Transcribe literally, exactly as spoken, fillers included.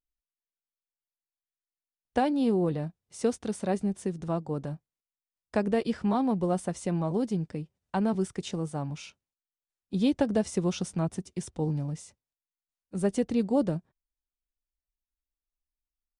Таня и Оля – сестры с разницей в два года. Когда их мама была совсем молоденькой, она выскочила замуж. Ей тогда всего шестнадцать исполнилось. За те три года